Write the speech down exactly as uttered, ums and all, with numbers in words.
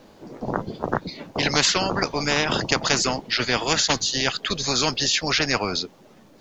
Il me semble, Omer, qu'à présent je vais ressentir toutes vos ambitions généreuses.